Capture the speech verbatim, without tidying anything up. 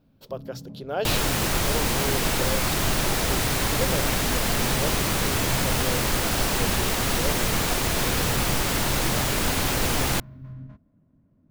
подкаста «Кинач».